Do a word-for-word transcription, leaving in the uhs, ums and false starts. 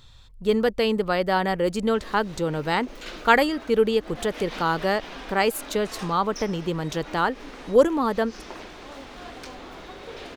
எண்பத்தைந்து வயதான ரெஜினோல்ட் ஹக் டோனோவான், கடையில் திருடிய குற்றத்திற்காக கிறைஸ்ட்சர்ச் மாவட்ட நீதிமன்றத்தால் ஒரு மாதம்